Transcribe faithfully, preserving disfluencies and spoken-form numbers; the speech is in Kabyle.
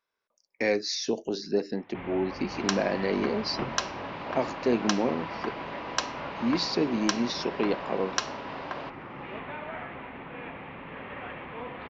Ar ssuq sdat n tewwurt-ik, lmeɛna-yas: aɣ tagmurt yes-s ad yili ssuq yeqreb.